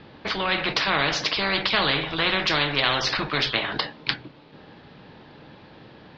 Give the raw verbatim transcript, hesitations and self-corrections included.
Floyd guitarist Kerry Kelly later joined the Alice Cooper's band.